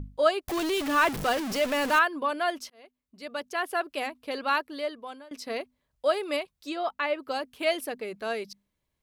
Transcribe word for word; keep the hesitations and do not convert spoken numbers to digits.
ओहि कुली घाट पर जे मैदान बनल छै जे बच्चासबकेँ खेलबाक लेल बनल छै ओहिमे कियो आबि कऽ खेल सकैत अछि।